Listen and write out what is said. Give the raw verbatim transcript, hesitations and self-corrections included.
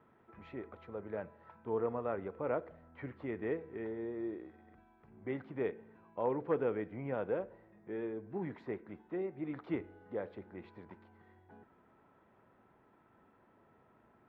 bir şey açılabilen doğramalar yaparak Türkiye'de e, belki de Avrupa'da ve dünyada e, bu yükseklikte bir ilki gerçekleştirdik.